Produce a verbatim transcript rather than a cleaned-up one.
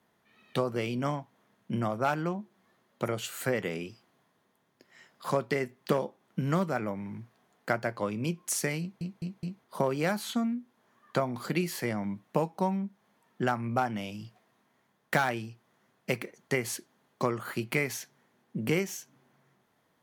to deino nodalo prosferei. Jote to nodalon katakoimitsei, joiason ton chryseon pokon lambanei, kai ek tes kolchikes ges